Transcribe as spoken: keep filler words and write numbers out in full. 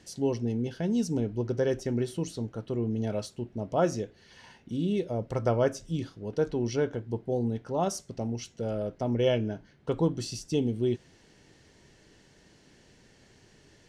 сложные механизмы благодаря тем ресурсам, которые у меня растут на базе, и а, продавать их. Вот это уже как бы полный класс, потому что там реально, в какой бы системе вы